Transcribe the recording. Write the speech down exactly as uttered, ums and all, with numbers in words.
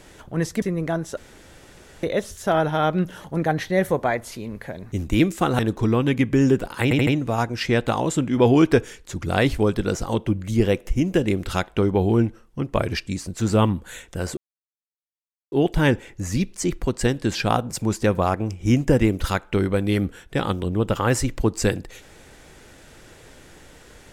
Und es gibt in den ganz P S-Zahl haben und ganz schnell vorbeiziehen können. In dem Fall hat eine Kolonne gebildet, ein Wagen scherte aus und überholte. Zugleich wollte das Auto direkt hinter dem Traktor überholen und beide stießen zusammen. Das Urteil: siebzig Prozent des Schadens muss der Wagen hinter dem Traktor übernehmen, der andere nur dreißig Prozent.